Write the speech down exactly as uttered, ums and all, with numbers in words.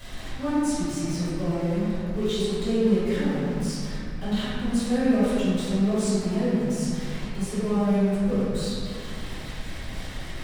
One species of borrowing, which is a daily occurrence and happens very often to the loss of the owners, is the borrowing of books.